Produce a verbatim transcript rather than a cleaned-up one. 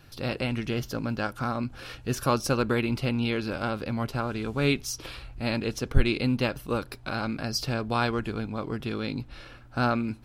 at andrew j stillman dot com. It's called Celebrating ten years of Immortality Awaits, and it's a pretty in-depth look um, as to why we're doing what we're doing. Um,